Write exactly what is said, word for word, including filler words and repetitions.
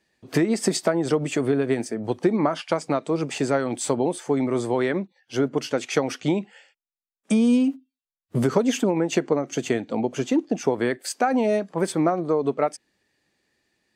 Ty jesteś w stanie zrobić o wiele więcej, bo ty masz czas na to, żeby się zająć sobą, swoim rozwojem, żeby poczytać książki i wychodzisz w tym momencie ponad przeciętną, bo przeciętny człowiek wstanie, powiedzmy, ma do, do pracy